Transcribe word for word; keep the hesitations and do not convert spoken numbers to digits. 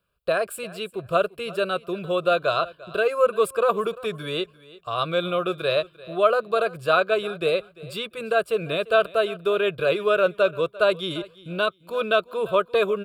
taxi jeep ಭರ್ತಿ ಜನ ತುಂಬ್ ಹೋದಾಗ ಡ್ರೈವರ್ಗೋಸ್ಕರ ಹುಡುಕ್ತಿದ್ವಿ, ಆಮೇಲ್ ನೋಡುದ್ರೆ ಒಳಗ್ ಬರಕ್ ಜಾಗ ಇಲ್ದೇ ಜೀಪಿಂದಾಚೆ ನೇತಾಡ್ತಾ ಇದ್ದೋರೇ ಡ್ರೈವರ್ ಅಂತ ಗೊತ್ತಾಗಿ ನಕ್ಕೂ ನಕ್ಕೂ ಹೊಟ್ಟೆ ಹುಣ್ಣ್